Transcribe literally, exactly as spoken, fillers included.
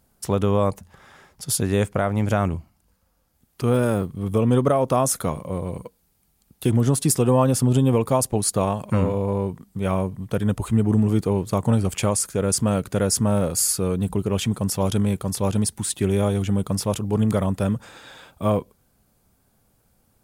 sledovat, co se děje v právním řádu? To je velmi dobrá otázka. Těch možností sledování je samozřejmě velká spousta. Hmm. Já tady nepochybně budu mluvit o zákonech zavčas, které jsme, které jsme s několika dalšími kancelářemi, kancelářemi spustili a jehož je můj kancelář odborným garantem.